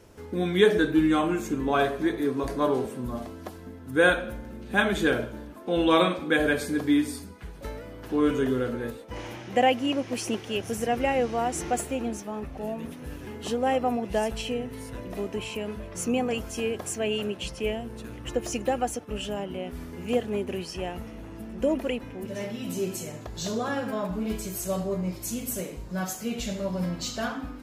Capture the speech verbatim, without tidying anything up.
ümumiyyətlə dünyamız üçün layiqli evlatlar olsunlar və həmişə onların bəhrəsini biz doyunca görə bilək. Дорогие выпускники, поздравляю вас с последним звонком. Желаю вам удачи в будущем, смело идти к своей мечте, чтобы всегда вас окружали верные друзья. Добрый путь. Дорогие дети, желаю вам вылететь свободной птицей навстречу новым мечтам